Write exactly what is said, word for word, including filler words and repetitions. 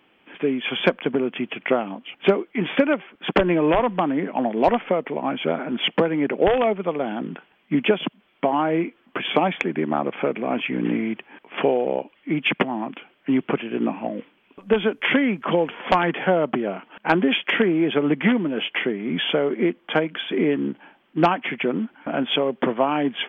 the susceptibility to drought. So instead of spending a lot of money on a lot of fertilizer and spreading it all over the land, you just buy precisely the amount of fertilizer you need for each plant and you put it in the hole. There's a tree called Faidherbia, and this tree is a leguminous tree, so it takes in nitrogen and so it provides